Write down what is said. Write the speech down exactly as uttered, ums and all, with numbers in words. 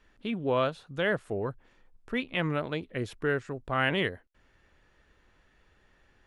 He was, therefore, preeminently a spiritual pioneer.